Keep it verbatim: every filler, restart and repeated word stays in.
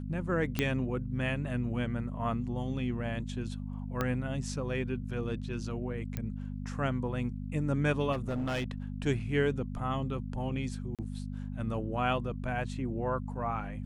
Never again would men and women on lonely ranches or in isolated villages awaken, trembling in the middle of the night to hear the pound of ponies' hoofs and the wild Apache war cry.